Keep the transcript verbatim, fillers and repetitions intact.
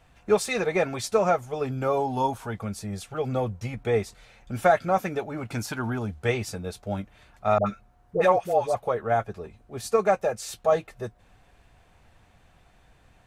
You'll see that, again, we still have really no low frequencies, real no deep bass. In fact, nothing that we would consider really bass in this point. Um, it all falls off quite rapidly. We've still got that spike that